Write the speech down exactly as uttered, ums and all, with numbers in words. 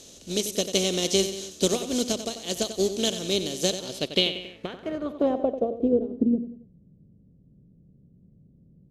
Miss करते हैं matches तो robin Uthappa as a opener हमें नजर आ सकते हैं। बात करें दोस्तों यहाँ पर चौथी और आखिरी